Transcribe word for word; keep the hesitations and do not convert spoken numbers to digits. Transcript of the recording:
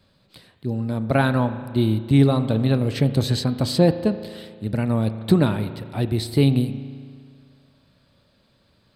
di un brano di Dylan del millenovecentosessantasette. Il brano è Tonight I'll Be Singing.